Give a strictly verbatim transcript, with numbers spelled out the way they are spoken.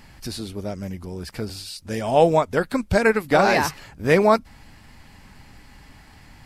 practices with that many goalies because they all want – they're competitive guys. Oh, yeah. They want